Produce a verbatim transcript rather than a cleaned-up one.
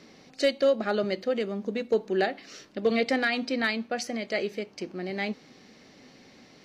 চাইতেও ভালো মেথড এবং খুবই পপুলার এবং এটা নাইনটি নাইন পার্সেন্ট এটা ইফেক্টিভ মানে